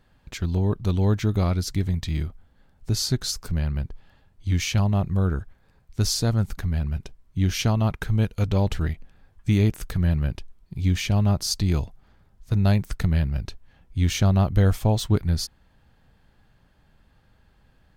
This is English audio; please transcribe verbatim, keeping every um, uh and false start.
which your Lord, the Lord your God is giving to you. The sixth commandment, you shall not murder. The seventh commandment, you shall not commit adultery. The eighth commandment, you shall not steal. The ninth commandment, you shall not bear false witness.